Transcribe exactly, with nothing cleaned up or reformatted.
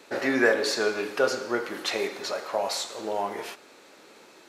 I do that is so that it doesn't rip your tape as I cross along. If